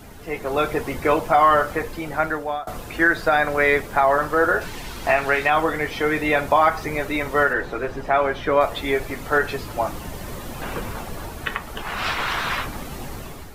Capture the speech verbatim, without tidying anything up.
take a look at the GoPower fifteen hundred watt pure sine wave power inverter. And right now we're going to show you the unboxing of the inverter. So this is how it would show up to you if you purchased one.